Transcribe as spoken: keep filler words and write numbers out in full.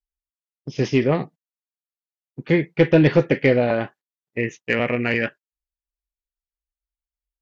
¿Has sido? ¿Qué, qué tan lejos te queda este Barra Navidad?